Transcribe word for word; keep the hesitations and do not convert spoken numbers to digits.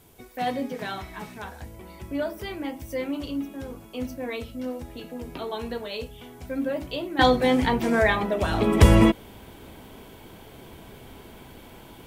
further develop our product. We also met so many insp inspirational people along the way, from both in Melbourne and from around the world.